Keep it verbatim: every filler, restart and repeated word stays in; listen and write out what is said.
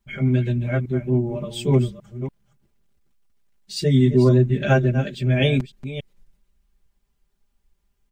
محمدا عبده ورسوله سيد ولد آدم أجمعين.